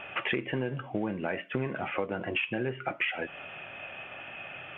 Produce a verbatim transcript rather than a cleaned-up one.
Die auftretenden hohen Leistungen erfordern ein schnelles Abschalten.